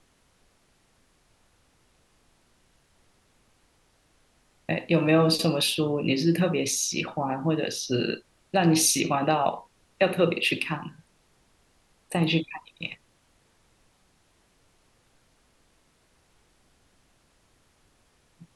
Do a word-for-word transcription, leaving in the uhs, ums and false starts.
哎，有没有什么书你是特别喜欢，或者是让你喜欢到要特别去看，再去看一遍？